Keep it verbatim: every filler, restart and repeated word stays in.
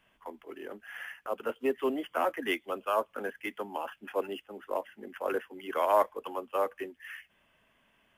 kontrollieren. Aber das wird so nicht dargelegt. Man sagt dann, es geht um Massenvernichtungswaffen im Falle vom Irak oder man sagt, in